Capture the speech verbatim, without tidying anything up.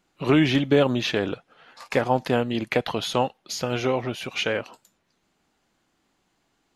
Rue Gilbert Michel, quarante et un mille quatre cents Saint-Georges-sur-Cher